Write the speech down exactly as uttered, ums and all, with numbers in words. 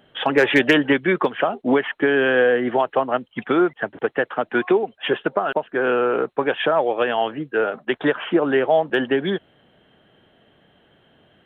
s'engager dès le début comme ça, ou est-ce qu'ils euh, vont attendre un petit peu? C'est peut-être un peu tôt. Je ne sais pas. Je pense que Pogačar aurait envie de, d'éclaircir les rangs dès le début.